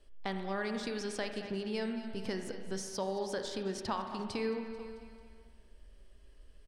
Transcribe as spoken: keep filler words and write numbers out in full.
and learning she was a psychic medium because the souls that she was talking to